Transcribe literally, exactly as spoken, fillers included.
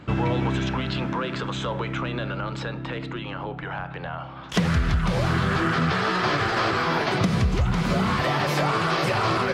The world was the screeching brakes of a subway train and an unsent text reading, "I hope you're happy now."